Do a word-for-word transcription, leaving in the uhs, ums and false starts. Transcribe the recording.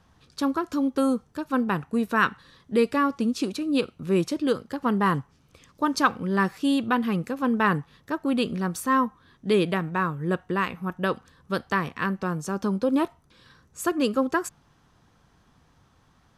trong các thông tư, các văn bản quy phạm, đề cao tính chịu trách nhiệm về chất lượng các văn bản. Quan trọng là khi ban hành các văn bản, các quy định làm sao để đảm bảo lập lại hoạt động vận tải an toàn giao thông tốt nhất. Xác định công tác